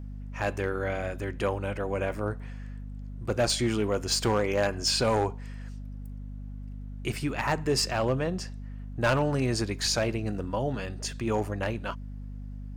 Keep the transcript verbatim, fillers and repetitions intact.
had their uh, their donut or whatever. But that's usually where the story ends. So if you add this element, not only is it exciting in the moment to be overnight in a